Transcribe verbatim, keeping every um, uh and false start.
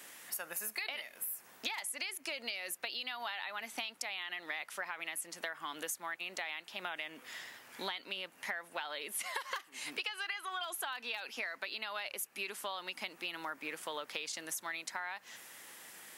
So this is good it, news. Yes, it is good news. But you know what? I want to thank Diane and Rick for having us into their home this morning. Diane came out and lent me a pair of wellies because it is a little soggy out here. But you know what? It's beautiful, and we couldn't be in a more beautiful location this morning, Tara.